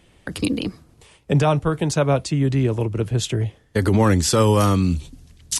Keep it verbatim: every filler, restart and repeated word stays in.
our community. And Don Perkins, how about T U D, a little bit of history? Yeah, good morning. So um,